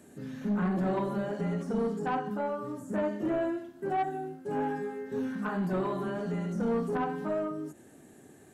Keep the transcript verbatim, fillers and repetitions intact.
And all the little tadpoles said no, no, no. And all the little tadpoles